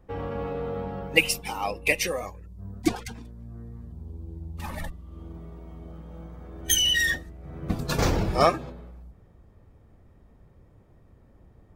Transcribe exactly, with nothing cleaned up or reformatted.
Nix, pal. Get your own. Huh?